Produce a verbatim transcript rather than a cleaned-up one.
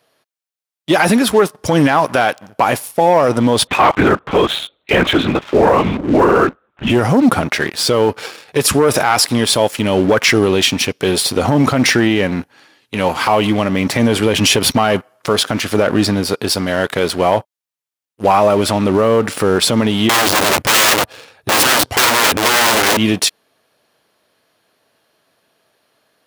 Yeah, I think it's worth pointing out that by far the most popular post answers in the forum were your home country. So it's worth asking yourself, you know, what your relationship is to the home country and, you know, how you want to maintain those relationships. My first country for that reason is, is America as well. While I was on the road for so many years, I needed to